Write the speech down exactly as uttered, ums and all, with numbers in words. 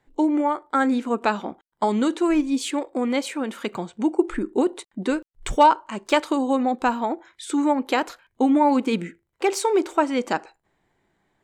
Au moins un livre par an. En auto-édition, on est sur une fréquence beaucoup plus haute de trois à quatre romans par an, souvent quatre, au moins au début. Quelles sont mes trois étapes ?